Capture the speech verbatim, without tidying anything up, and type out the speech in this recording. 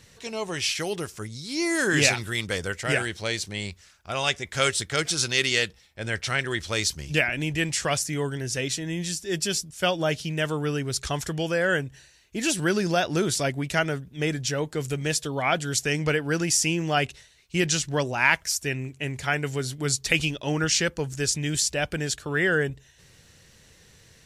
looking over his shoulder for years yeah. in Green Bay. They're trying yeah. to replace me. I don't like the coach. The coach is an idiot, and they're trying to replace me. Yeah, and he didn't trust the organization. He just It just felt like he never really was comfortable there, and he just really let loose. Like, we kind of made a joke of the Mister Rogers thing, but it really seemed like he had just relaxed and, and kind of was, was taking ownership of this new step in his career. And